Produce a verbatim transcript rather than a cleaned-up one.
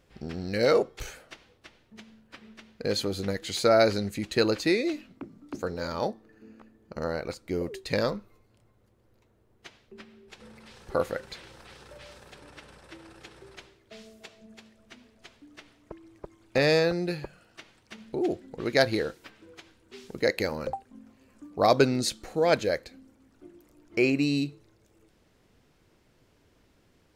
Nope. This was an exercise in futility. For now. Alright, let's go to town. Perfect. And... ooh, what do we got here? What we got going? Robin's Project. eighty...